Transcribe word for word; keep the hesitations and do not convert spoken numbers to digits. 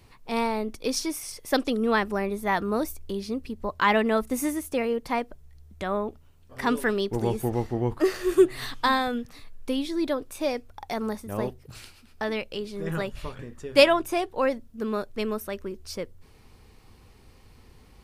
And it's just something new I've learned is that most Asian people, I don't know if this is a stereotype, don't come for me, please. Whoa, whoa, whoa, whoa, whoa. um, they usually don't tip unless it's nope. like other Asians. They don't like tip. They don't tip, or the mo- they most likely tip